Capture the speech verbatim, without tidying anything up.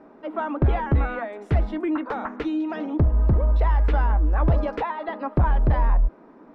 If I'm a camera, said she bring the key money. Shots fam, now when you call that no false start.